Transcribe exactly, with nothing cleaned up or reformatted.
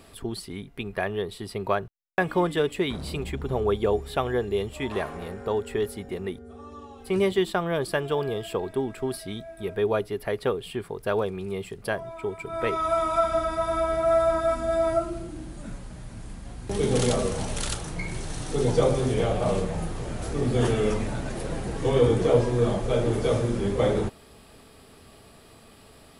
出席并担任视线官，但柯文哲却以兴趣不同为由，上任连续两年都缺席典礼。今天是上任三周年，首度出席，也被外界猜测是否在为明年选战做准备。最重要的，这个教师节要到了，祝这个所有的教师啊，在这个教师节快乐。